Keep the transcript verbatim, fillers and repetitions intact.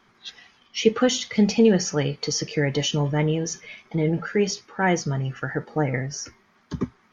She pushed continuously to secure additional venues and increased prize money for her players.